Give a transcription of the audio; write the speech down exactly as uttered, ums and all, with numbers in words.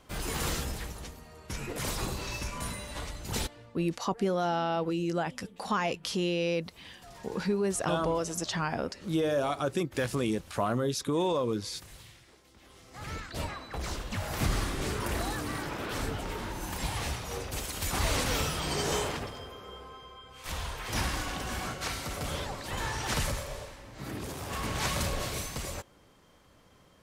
Were you popular? Were you like a quiet kid? Who was Elbows um, as a child? Yeah, I think definitely at primary school I was...